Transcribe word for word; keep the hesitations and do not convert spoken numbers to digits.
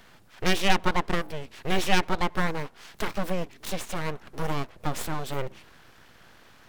Nežije podle pravdy, nežije podle Pána, takový křesťan bude posouzen.